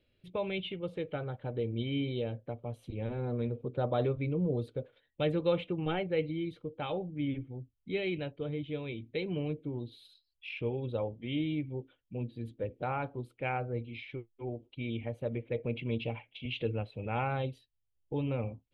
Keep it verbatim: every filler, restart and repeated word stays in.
Principalmente você tá na academia, tá passeando, indo pro trabalho ouvindo música. Mas eu gosto mais é de escutar ao vivo. E aí, na tua região aí, tem muitos shows ao vivo, muitos espetáculos, casas de show que recebem frequentemente artistas nacionais, ou não?